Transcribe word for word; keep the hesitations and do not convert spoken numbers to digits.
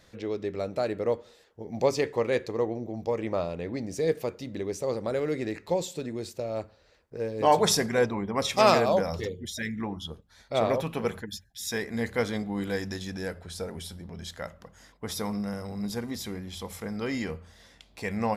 con dei plantari, però un po' si è corretto, però comunque un po' rimane. Quindi se è fattibile questa cosa, ma le volevo chiedere il costo di questa... eh, No, questo è gratuito, ma ci Ah, mancherebbe altro, ok. questo è incluso, Ah, soprattutto ok. perché se nel caso in cui lei decide di acquistare questo tipo di scarpa. Questo è un, un servizio che gli sto offrendo io, che noi